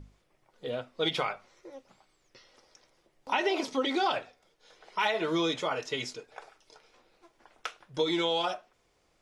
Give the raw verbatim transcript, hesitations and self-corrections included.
Yeah, let me try it. I think it's pretty good. I had to really try to taste it. But you know what?